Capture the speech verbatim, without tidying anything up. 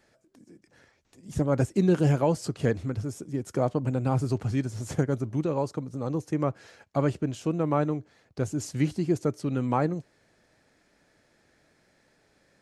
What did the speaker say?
ich sag mal, das Innere herauszukehren. Ich meine, das ist jetzt gerade bei meiner Nase so passiert, dass das ganze Blut herauskommt, ist ein anderes Thema. Aber ich bin schon der Meinung, dass es wichtig ist, dazu eine Meinung